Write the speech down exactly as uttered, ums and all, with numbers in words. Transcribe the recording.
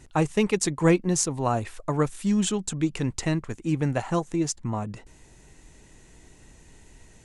I think it's a greatness of life, a refusal to be content with even the healthiest mud.